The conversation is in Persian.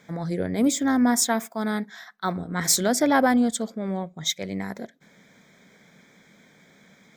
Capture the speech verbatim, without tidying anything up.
ماهی رو نمیتونن مصرف کنن، اما محصولات لبنی و تخم مرغ مشکلی نداره.